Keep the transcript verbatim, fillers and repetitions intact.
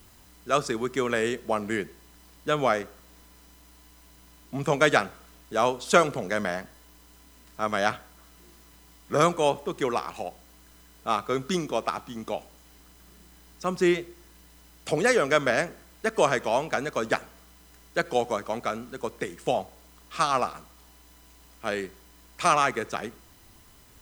有時會叫你混亂，因為唔同嘅人有相同嘅名，係咪啊？兩個都叫拿鶴啊，究竟邊個打邊個？甚至同一樣嘅名，一個係講緊一個人，一個個係講緊一個地方。哈蘭係他拉嘅仔，